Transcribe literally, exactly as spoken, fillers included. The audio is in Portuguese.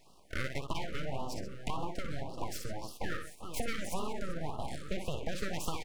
Então, ela não tem muito para as suas. Finalizando, enfim, deixa eu deixar